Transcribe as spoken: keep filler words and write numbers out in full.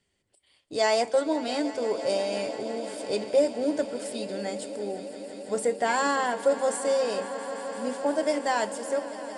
E aí, a todo momento, é, o, ele pergunta pro filho, né? Tipo, você tá. Foi você? Me conta a verdade. Se o seu